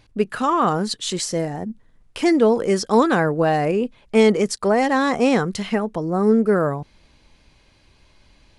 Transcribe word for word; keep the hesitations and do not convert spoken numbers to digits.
Because, she said, Kendall is on our way, and it's glad I am to help a lone girl.